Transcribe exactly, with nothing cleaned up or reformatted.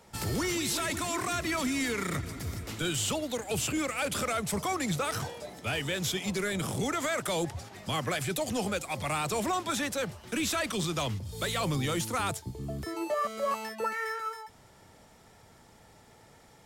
WeCycle Radio hier. De zolder of schuur uitgeruimd voor Koningsdag? Wij wensen iedereen goede verkoop. Maar blijf je toch nog met apparaten of lampen zitten? Recycle ze dan bij jouw Milieustraat.